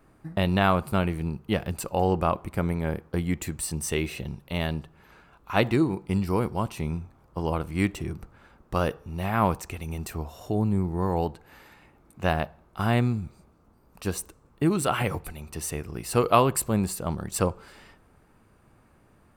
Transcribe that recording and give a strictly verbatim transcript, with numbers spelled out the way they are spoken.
And now it's not even, yeah, it's all about becoming a, a YouTube sensation. And I do enjoy watching a lot of YouTube, but now it's getting into a whole new world that I'm just, it was eye-opening to say the least. So I'll explain this to Elmarie. So